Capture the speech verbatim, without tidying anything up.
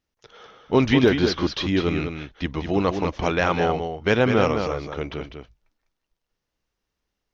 Und wieder, Und wieder diskutieren, diskutieren die Bewohner, die Bewohner von Palermo, wer der Mörder sein könnte.